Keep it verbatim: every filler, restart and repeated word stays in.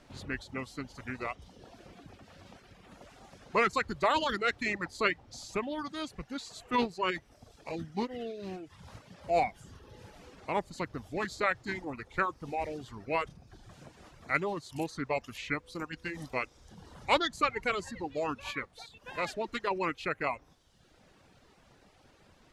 This makes no sense to do that. But it's like the dialogue in that game, it's like similar to this, but this feels like a little off. I don't know if it's like the voice acting or the character models or what. I know it's mostly about the ships and everything, but I'm excited to kind of see the large ships. That's one thing I want to check out.